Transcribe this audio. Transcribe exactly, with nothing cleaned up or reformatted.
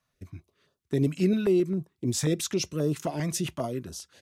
Denn im Innenleben, im Selbstgespräch vereint sich beides.